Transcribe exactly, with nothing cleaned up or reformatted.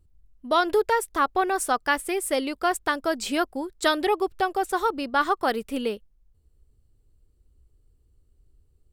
ବନ୍ଧୁତା ସ୍ଥାପନ ସକାଶେ ସେଲ୍ୟୁକସ୍ ତାଙ୍କ ଝିଅକୁ ଚନ୍ଦ୍ରଗୁପ୍ତଙ୍କ ସହ ବିବାହ କରିଥିଲେ ।